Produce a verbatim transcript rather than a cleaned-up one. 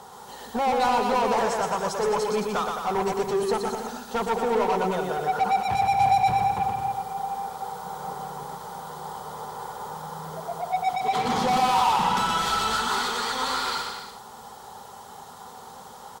Många glada hästar från Västerås Britta, hallå nittio tusen, kan få jourhavande meddelande.